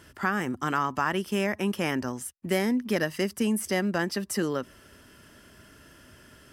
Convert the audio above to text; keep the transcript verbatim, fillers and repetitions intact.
Prime on all body care and candles. Then get a fifteen stem bunch of tulip.